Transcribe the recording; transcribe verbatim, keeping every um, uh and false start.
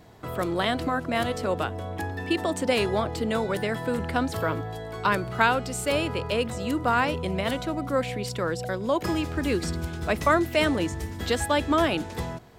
From Landmark, Manitoba. People today want to know where their food comes from. I'm proud to say the eggs you buy in Manitoba grocery stores are locally produced by farm families just like mine.